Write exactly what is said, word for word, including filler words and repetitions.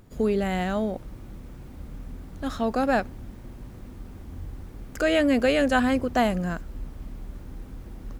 คุยแล้วแล้วเขาก็แบบก็ยังไงก็ยังจะให้กูแต่งอะ